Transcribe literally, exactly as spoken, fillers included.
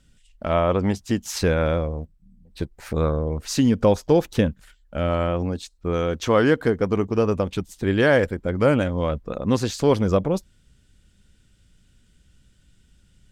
разместить значит, в синей толстовке значит, человека, который куда-то там что-то стреляет и так далее. Вот. Ну, значит, сложный запрос.